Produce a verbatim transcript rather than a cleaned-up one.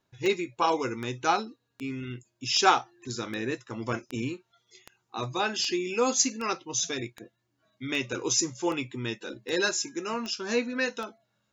heavy power metal עם אישה כזמרת, כמובן היא, אבל שהיא לא סגנון אטמוספריק מטל או סימפוניק מטל, אלא סגנון של heavy metal.